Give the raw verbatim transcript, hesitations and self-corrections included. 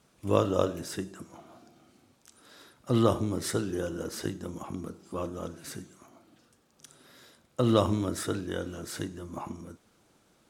वाला आले सय्यदना मुहम्मद अल्लाहुम्मा सल्लि अला सय्यदना मुहम्मद वाला आले सय्यदना अल्लाहुम्मा सल्लि अला सय्यदना मुहम्मद